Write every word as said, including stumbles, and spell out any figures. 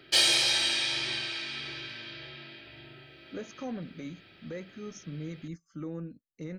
Less commonly, vehicles may be flown in